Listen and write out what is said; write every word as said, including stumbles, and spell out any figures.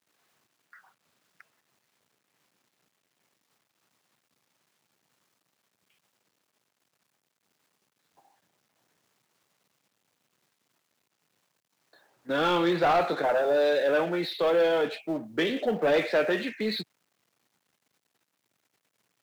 Não, exato, cara. Ela, ela é uma história, tipo, bem complexa, é até difícil.